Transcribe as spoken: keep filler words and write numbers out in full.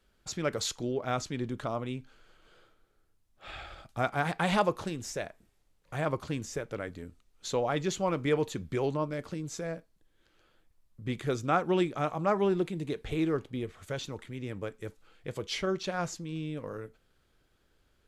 Asked me like a school asked me to do comedy. I, I, I have a clean set. I have a clean set that I do. So I just want to be able to build on that clean set, because not really, I'm not really looking to get paid or to be a professional comedian. But if, if a church asks me, or